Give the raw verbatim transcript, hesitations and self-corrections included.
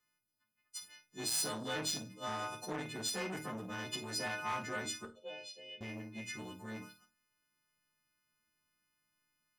This alleged, uh, according to a statement from the bank, it was at Andre's request. They had made a mutual agreement.